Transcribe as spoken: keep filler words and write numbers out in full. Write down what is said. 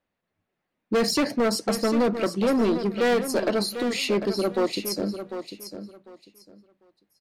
Для всех нас основной проблемой является растущая безработица.